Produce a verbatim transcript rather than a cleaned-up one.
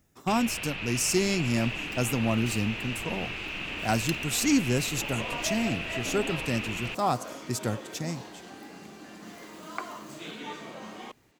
constantly seeing him as the one who's in control. As you perceive this, you start to change. Your circumstances, your thoughts, they start to change.